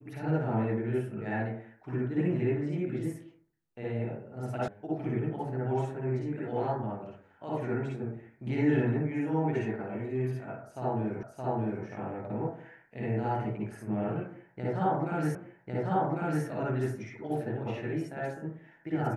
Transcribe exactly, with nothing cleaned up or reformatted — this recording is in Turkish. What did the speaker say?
sen de tahmin edebiliyorsun. Yani kulüplerin girebileceği bir risk, e, nasıl o kulübün o sene borçlanabileceği bir oran vardır. Atıyorum işte gelirinin yüzde on beşe kadar, yüzde yirmi sallıyorum, sallıyorum şu an rakamı. E, daha teknik kısmı vardır. Ya tamam bu kadar risk, ya tamam bu kadar risk alabilirsin çünkü o sene başarıyı istersin. Biraz